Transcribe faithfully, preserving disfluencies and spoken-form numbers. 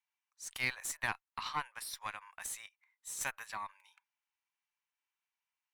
Scale ꯑꯁꯤꯗ ꯑꯍꯥꯟꯕ ꯁ꯭ꯋꯥꯔꯝ ꯑꯁꯤ ꯁꯗꯖꯥꯝꯅꯤ꯫